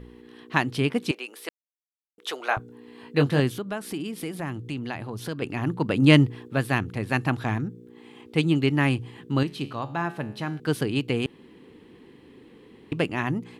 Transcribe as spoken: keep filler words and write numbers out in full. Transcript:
hạn chế các chỉ định siêu trùng lập, đồng thời giúp bác sĩ dễ dàng tìm lại hồ sơ bệnh án của bệnh nhân và giảm thời gian thăm khám. Thế nhưng đến nay mới chỉ có ba phần trăm cơ sở y tế bệnh án